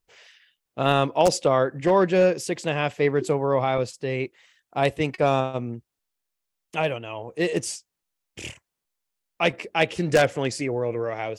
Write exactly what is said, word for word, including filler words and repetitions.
Um, I'll start. Georgia, six and a half favorites over Ohio State. I think, um, I don't know. It, it's, I, I can definitely see a world where Ohio,